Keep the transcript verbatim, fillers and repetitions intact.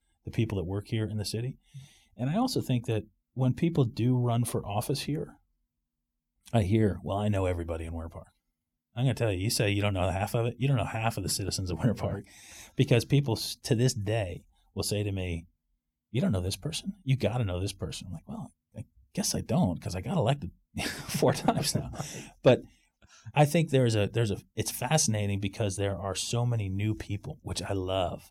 the people that work here in the city. And I also think that when people do run for office here, I hear, well, I know everybody in Winter Park. I'm going to tell you, you say you don't know half of it. You don't know half of the citizens of Winter Park, because people to this day will say to me, you don't know this person? You got to know this person. I'm like, well, I guess I don't, because I got elected four times now. But I think there's a, there's a, it's fascinating because there are so many new people, which I love.